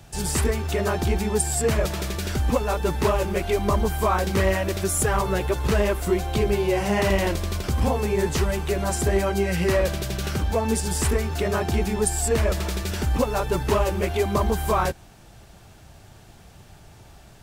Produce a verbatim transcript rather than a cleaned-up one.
Stink and I'll give you a sip. Pull out the bud, make it mummified, man. If it sound like a plan, freak, give me a hand. Pour me a drink and I'll stay on your hip. Roll me some stink and I'll give you a sip. Pull out the bud, make it mummified.